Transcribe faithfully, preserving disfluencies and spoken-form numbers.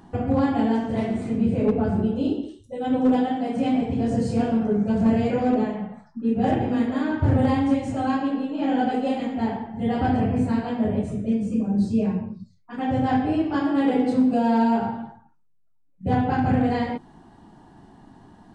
perempuan dalam tradisi B V U P A V ini dengan menggunakan kajian etika sosial menurut Cavarero dan Diber, di mana perbedaan seks kelamin ini adalah bagian yang tak dapat terpisahkan dari eksistensi manusia. Akan tetapi makna dan juga dampak perbedaan